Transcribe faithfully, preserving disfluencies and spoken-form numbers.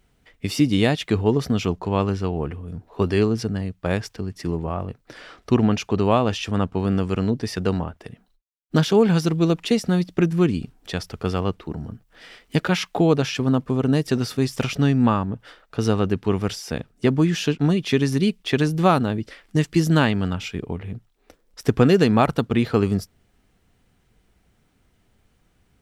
І всі діячки голосно жалкували за Ольгою. Ходили за нею, пестили, цілували. Турман шкодувала, що вона повинна вернутися до матері. «Наша Ольга зробила б честь навіть при дворі», – часто казала Турман. «Яка шкода, що вона повернеться до своєї страшної мами», – казала де Пурверсе. «Я боюсь, що ми через рік, через два навіть, не впізнаємо нашої Ольги». Степанида й Марта приїхали в інститут.